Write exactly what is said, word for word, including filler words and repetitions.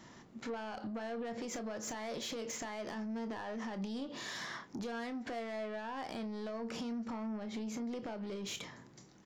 biographies about Syed Sheikh Syed Ahmad Al-Hadi, John Pereira and Low Kim Pong was recently published.